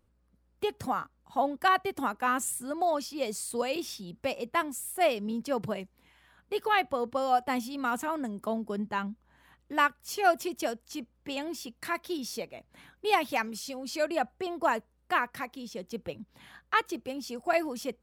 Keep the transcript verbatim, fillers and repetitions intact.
竹炭、防假竹炭加石墨烯的水洗杯，会当洗面罩皮。你看伊薄薄哦，但是嘛超两公斤重。六尺七尺，一边是卡其色的，你若嫌伤小，你若变过来加卡其色这边，啊一边是恢复色